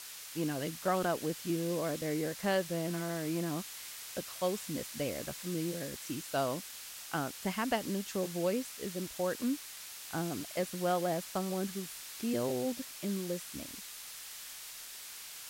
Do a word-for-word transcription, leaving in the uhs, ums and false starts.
you know, they've grown up with you or they're your cousin or, you know, the closeness there, the familiarity. So uh, to have that neutral voice is important, um, as well as someone who's skilled in listening.